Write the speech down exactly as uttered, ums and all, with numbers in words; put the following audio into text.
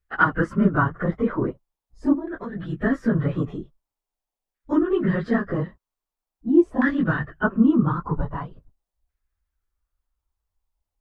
आपस में बात करते हुए सुमन और गीता सुन रही थी। उन्होंने घर जाकर ये सारी बात अपनी माँ को बताई।